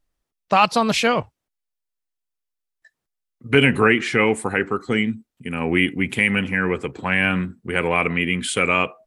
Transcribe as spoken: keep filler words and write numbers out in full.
thoughts on the show? Been a great show for HyperClean. You know, we we came in here with a plan. We had a lot of meetings set up.